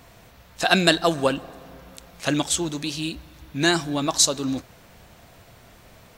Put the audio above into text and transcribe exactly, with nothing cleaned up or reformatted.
فأما الأول فالمقصود به ما هو مقصد المكلف